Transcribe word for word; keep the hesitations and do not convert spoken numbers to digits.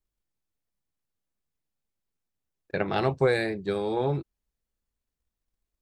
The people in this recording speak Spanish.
Hermano, pues yo